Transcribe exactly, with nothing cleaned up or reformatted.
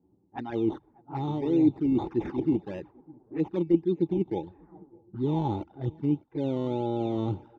And I was uh, very pleased to see that there's been a big group of people. Yeah, I think uh,